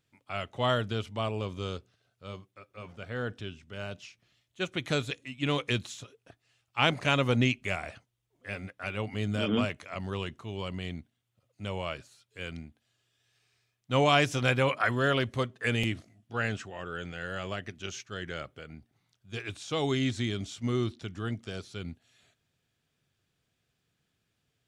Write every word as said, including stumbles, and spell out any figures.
I acquired this bottle of the of of the Heritage batch just because, you know, it's I'm kind of a neat guy, and I don't mean that mm-hmm. like I'm really cool. I mean no ice and no ice, and I don't. I rarely put any branch water in there. I like it just straight up, and th- it's so easy and smooth to drink this. And